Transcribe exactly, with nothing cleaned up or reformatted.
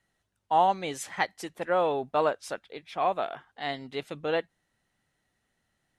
armies had to throw bullets at each other, and if a bullet